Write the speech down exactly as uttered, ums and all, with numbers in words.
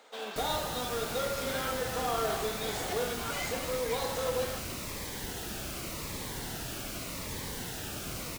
Bout number thirteen on your card in this women's super welterweight